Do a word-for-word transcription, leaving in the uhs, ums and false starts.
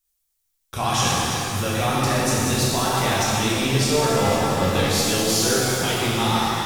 Caution. The contents of this podcast may be historical, but they're still certified hot.